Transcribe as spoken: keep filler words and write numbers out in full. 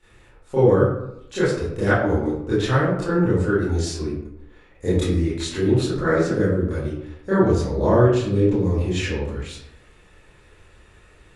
For, just at that moment, the child turned over in his sleep, and to the extreme surprise of everybody, there was a large label on his shoulders.